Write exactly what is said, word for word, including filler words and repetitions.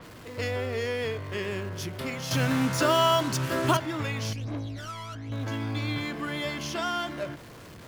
Education dumped, population inebriation.